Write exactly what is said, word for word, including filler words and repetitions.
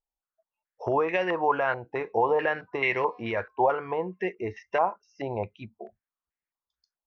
Juega de volante o delantero y actualmente está sin equipo.